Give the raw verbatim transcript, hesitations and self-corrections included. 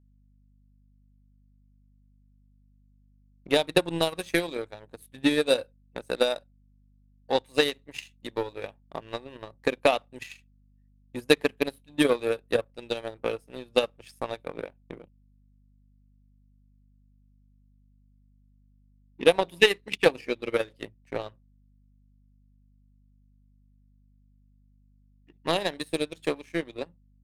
Ya bir de bunlarda şey oluyor kanka. Stüdyoya da mesela otuza yetmiş gibi oluyor. Anladın mı? kırka altmış. yüzde kırkını stüdyo oluyor yaptığın dönemin parasını. yüzde altmışı sana kalıyor gibi. İrem otuza yetmiş çalışıyordur belki şu an. Aynen bir süredir çalışıyor bir de.